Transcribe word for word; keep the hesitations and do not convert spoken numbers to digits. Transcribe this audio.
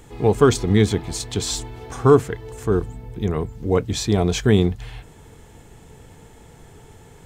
Well, first, the music is just perfect for, you know, what you see on the screen.